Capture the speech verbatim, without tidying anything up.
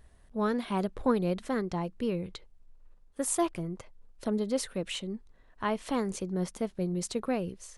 One had a pointed Van Dyke beard. The second, from the description, I fancied must have been Mister Graves.